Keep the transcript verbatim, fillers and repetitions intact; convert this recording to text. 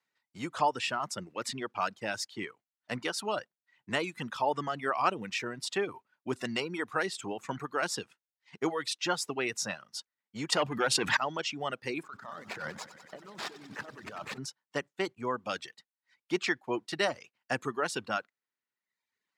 You call the shots on what's in your podcast queue. And guess what? Now you can call them on your auto insurance too with the Name Your Price tool from Progressive. It works just the way it sounds. You tell Progressive how much you want to pay for car insurance, and they'll show you coverage options that fit your budget. Get your quote today at progressive dot com.